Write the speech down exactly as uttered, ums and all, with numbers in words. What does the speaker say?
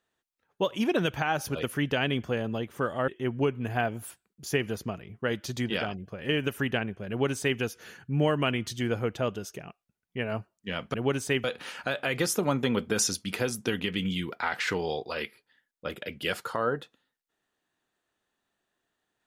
Well, even in the past with like, the free dining plan, like for our, it wouldn't have saved us money, right? To do the yeah. dining plan, the free dining plan, it would have saved us more money to do the hotel discount. You know, yeah, but it would have saved. But I, I guess the one thing with this is because they're giving you actual like like a gift card.